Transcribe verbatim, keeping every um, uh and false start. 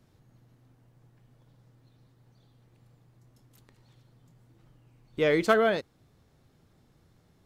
Yeah, are you talking about it?